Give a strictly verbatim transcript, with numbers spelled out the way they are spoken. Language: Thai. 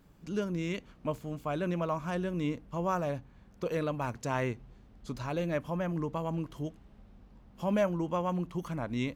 เรื่องนี้มาฟูมไฟเรื่องนี้มาร้องไห้เรื่องนี้เพราะว่าอะไรตัวเองลำบากใจสุดท้ายเลยไงพ่อแม่มึงรู้ป่ะว่ามึงทุกข์พ่อแม่มึงรู้ป่ะว่ามึงทุกข์ขนาดนี้